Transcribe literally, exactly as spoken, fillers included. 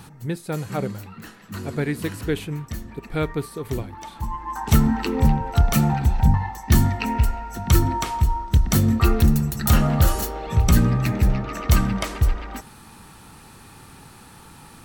Missan Harriman about his exhibition The Purpose of Light.